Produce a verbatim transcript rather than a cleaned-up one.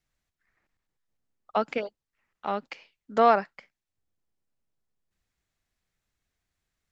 اوكي. اوكي، دورك.